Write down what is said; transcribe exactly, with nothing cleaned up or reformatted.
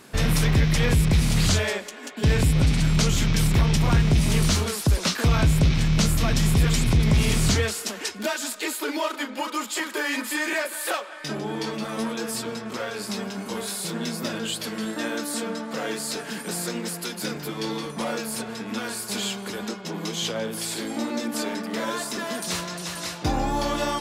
Даже с кислой мордой буду в чем-то интересом. На улице праздник, боссы не знают, что меняются прайсы. СНГ студенты улыбаются, Настя кредо повышается, иммунитет гаснет.